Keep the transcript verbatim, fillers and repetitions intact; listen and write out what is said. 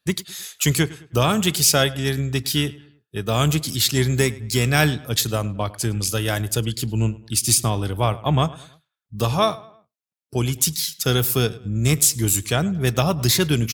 Çünkü daha önceki sergilerindeki, daha önceki işlerinde genel açıdan baktığımızda, yani tabii ki bunun istisnaları var ama daha politik tarafı net gözüken ve daha dışa dönük